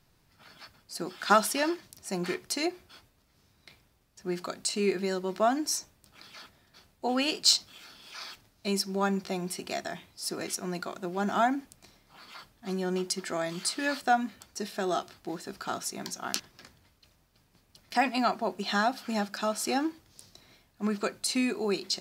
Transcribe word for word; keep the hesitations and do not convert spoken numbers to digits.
So calcium is in group two, so we've got two available bonds. OH is one thing together, so it's only got the one arm, and you'll need to draw in two of them to fill up both of calcium's arm. Counting up what we have, we have calcium, and we've got two OHs.